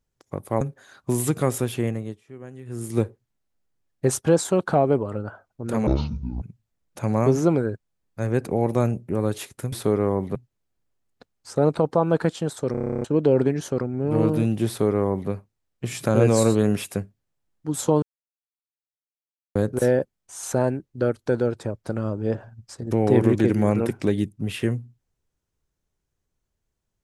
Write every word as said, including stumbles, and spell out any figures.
fa- falan. Hızlı kasa şeyine geçiyor. Bence hızlı. Espresso kahve bu arada. Ondan Tamam. dolayı. Tamam. Hızlı mı dedin? Evet, oradan yola çıktım. Soru oldu. Sana toplamda kaçıncı sorum? Bu dördüncü sorum mu? Dördüncü soru oldu. Üç tane doğru Evet. bilmiştim. Bu son Evet. ve sen dörtte dört yaptın abi. Seni Doğru tebrik bir ediyorum. mantıkla gitmişim.